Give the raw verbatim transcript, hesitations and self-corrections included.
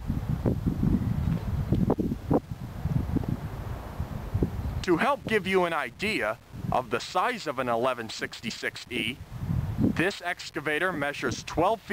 To help give you an idea of the size of an eleven sixty-six E, this excavator measures twelve feet